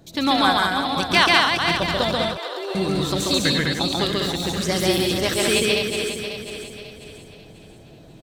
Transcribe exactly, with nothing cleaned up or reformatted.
Justement, un écart important. Nous sensibles entre ce que vous avez versé